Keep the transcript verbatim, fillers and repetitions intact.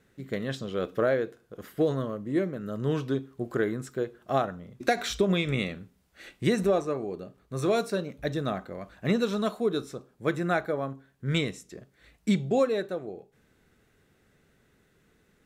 и, конечно же, отправит в полном объеме на нужды украинской армии. Итак, что мы имеем? Есть два завода, называются они одинаково, они даже находятся в одинаковом месте. И более того,